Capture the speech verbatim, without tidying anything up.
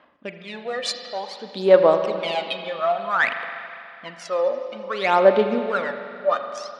But you were supposed to be a wealthy man in your own right, and so, in reality, you were, once.